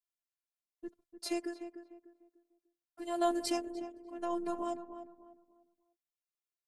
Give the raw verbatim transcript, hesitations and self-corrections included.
지금 그냥 나는 지금 걸 나온다고 하는